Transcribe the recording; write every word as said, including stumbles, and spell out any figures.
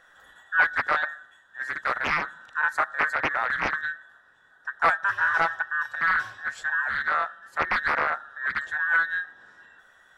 lanjutkan visitornya sampai saya dari ini kita berharap semuanya bisa ada sama jarak lebih lagi